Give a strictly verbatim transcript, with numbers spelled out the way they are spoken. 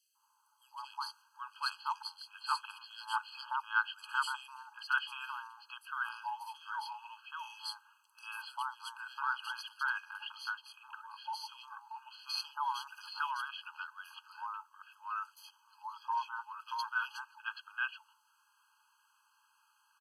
We're playing something, something you actually have, you actually have, especially in deep terrain, volatile fuels, volatile fuels, as far as as far as rate of spread actually starts to increase. So you're almost seeing an acceleration of that rate of spread. Or if you want to, if you want to call that, want to call that an exponential.